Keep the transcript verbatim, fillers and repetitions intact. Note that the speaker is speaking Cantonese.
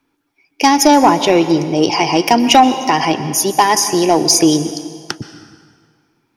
家姐話聚賢里係喺金鐘，但係唔知巴士路線